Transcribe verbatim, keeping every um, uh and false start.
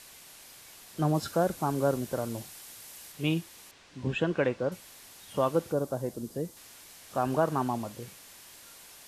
नमस्कार कामगार मित्रांनो, मी भूषण कडेकर स्वागत करत आहे तुमचे कामगार नामामध्ये।